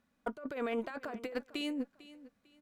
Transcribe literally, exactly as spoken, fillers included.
auto पेमेंटा खातीर तीन